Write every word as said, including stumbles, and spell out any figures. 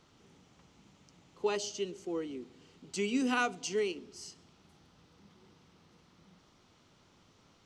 Question for you. Do you have dreams?